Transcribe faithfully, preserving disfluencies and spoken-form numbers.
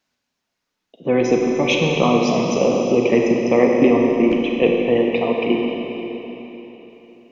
There is a professional dive center located directly on the beach at Playa Kalki.